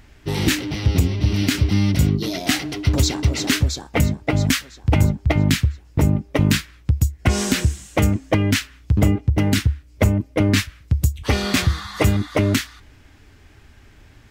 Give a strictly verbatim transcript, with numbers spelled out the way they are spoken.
push up, push up, push up, push up, push up, push up, push up.